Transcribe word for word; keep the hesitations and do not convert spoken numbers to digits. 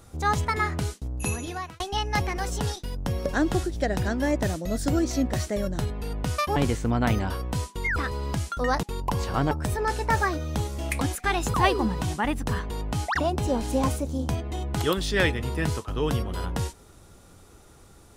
長したな。森は来年の楽しみ。暗黒期から考えたらものすごい進化したよな。ないで済まないな。さ終わっしゃあなくす負けたばい。お疲れし最後まで粘れずか。ベンチを強すぎ。よん試合でにてんとかどうにもならん。